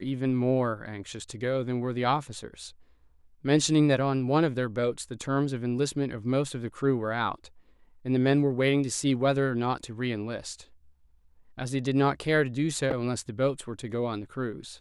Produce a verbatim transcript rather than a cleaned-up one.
even more anxious to go than were the officers, mentioning that on one of their boats the terms of enlistment of most of the crew were out, and the men were waiting to see whether or not to re-enlist, as they did not care to do so unless the boats were to go on the cruise.